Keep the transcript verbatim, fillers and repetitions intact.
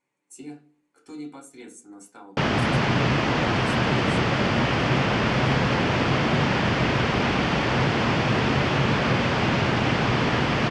Те, кто непосредственно стал